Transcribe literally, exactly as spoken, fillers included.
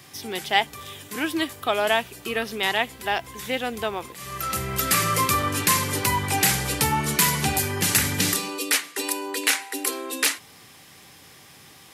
smycze w różnych kolorach i rozmiarach dla zwierząt domowych.